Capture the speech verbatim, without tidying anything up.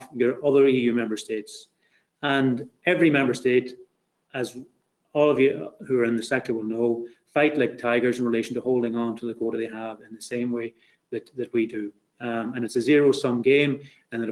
your other E U member states. And every member state, as all of you who are in the sector will know, fight like tigers in relation to holding on to the quota they have in the same way that, that we do. Um, and it's a zero-sum game, and